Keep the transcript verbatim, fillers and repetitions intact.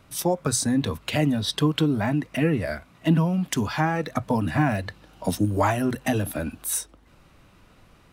four percent of Kenya's total land area and home to herd upon herd of wild elephants.